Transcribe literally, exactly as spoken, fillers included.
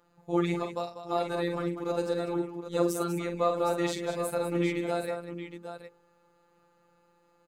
ಹೋಳಿ ಹಬ್ಬ. ಆದರೆ ಮಣಿಪುರದ ಜನರು ಯೌಸಂಗ್ ಎಂಬ ಪ್ರಾದೇಶಿಕ ಹೆಸರನ್ನು ನೀಡಿದ್ದಾರೆ.